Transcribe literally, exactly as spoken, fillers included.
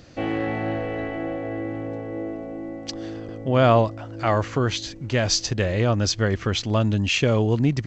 Well, our first guest today on this very first London show will need to